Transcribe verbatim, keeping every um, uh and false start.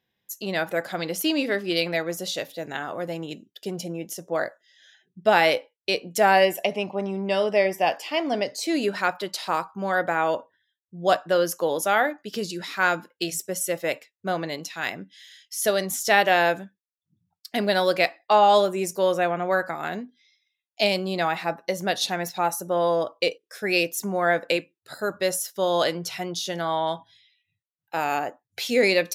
you know, if they're coming to see me for feeding, there was a shift in that, or they need continued support. But it does, I think when you know there's that time limit too, you have to talk more about what those goals are, because you have a specific moment in time. So instead of, I'm going to look at all of these goals I want to work on, and, you know, I have as much time as possible, it creates more of a purposeful, intentional uh, period of